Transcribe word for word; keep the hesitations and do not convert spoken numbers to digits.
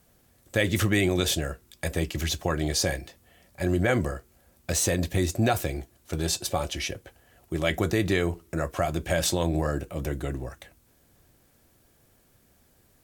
Thank you for being a listener, and thank you for supporting Ascend. And remember, Ascend pays nothing for this sponsorship. We like what they do and are proud to pass along word of their good work.